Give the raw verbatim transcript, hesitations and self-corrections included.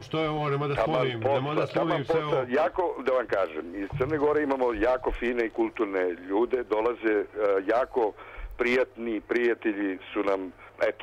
Što je ovo, nema da slovim, nema da slovim sve ovo. Jako, da vam kažem, iz Crne Gore imamo jako fine i kulturne ljude, dolaze jako prijatni prijatelji su nam, eto,